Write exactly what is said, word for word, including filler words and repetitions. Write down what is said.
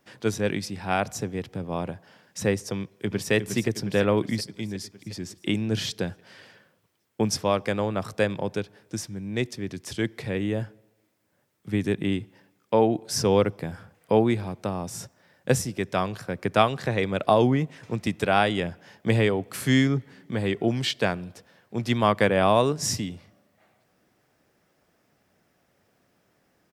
dass er unsere Herzen wird bewahren. Das heisst, zum Übersetzungen zum Teil auch unser, unser Innerste. Und zwar genau nach dem, oder, dass wir nicht wieder zurückgehen, wieder in «Oh, Sorgen, oh, ich habe das». Es sind Gedanken. Gedanken haben wir alle und die drehen. Wir haben auch Gefühle, wir haben Umstände. Und die mag real sein.